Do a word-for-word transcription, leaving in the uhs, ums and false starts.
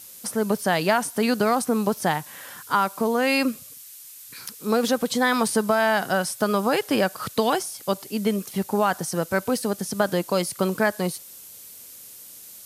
дорослий, бо це, я стаю дорослим, бо це. А коли ми вже починаємо себе становити як хтось, от ідентифікувати себе, приписувати себе до якоїсь конкретної